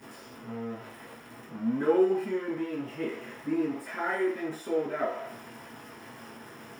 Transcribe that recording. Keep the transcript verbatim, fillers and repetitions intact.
No human being hit. The entire thing sold out.